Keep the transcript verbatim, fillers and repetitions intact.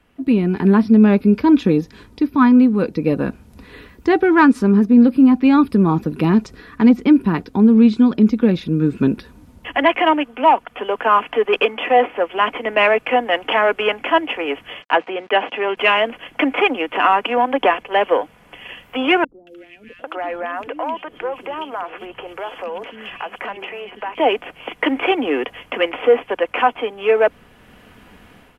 Caribbean and Latin American countries to finally work together. Deborah Ransom has been looking at the aftermath of GATT and its impact on the regional integration movement. An economic bloc to look after the interests of Latin American and Caribbean countries as the industrial giants continue to argue on the GATT level. The Uruguay round all but broke down last week in Brussels as countries back states continued to insist that a cut in Europe